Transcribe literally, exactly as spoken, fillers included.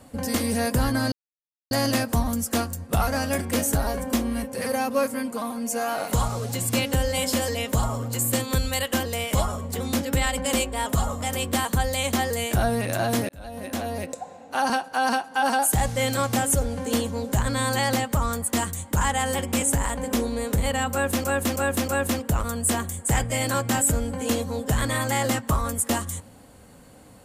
है गाना ले ले पॉन्स का, बारह लड़के साथ घूमे, तेरा बॉयफ्रेंड कौन सा? वो जिसके डोले शोले, वो जिससे मन मेरा डोले, वो जो मुझे प्यार करेगा, वो करेगा हले हले। आए आए आए आए आहा आहा आहा। सते नौता सुनती हूँ गाना ले ले पॉन्स का, बारह लड़के साथ घूमे, मेरा बॉयफ्रेंड बॉयफ्रेंड बॉयफ्रेंड बॉयफ्रेंड कौन सा? सते नौता सुनती हूँ गाना ले ले पॉन्स का।